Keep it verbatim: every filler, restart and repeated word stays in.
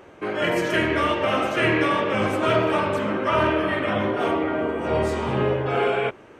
It's jingle bells, jingle bells, we're fun to ride in a one-horse open.